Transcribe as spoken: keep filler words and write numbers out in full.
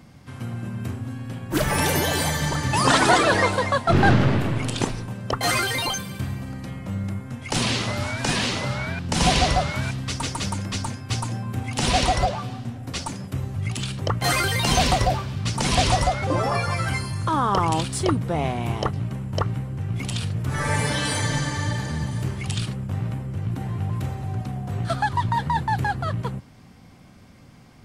Oh, too bad.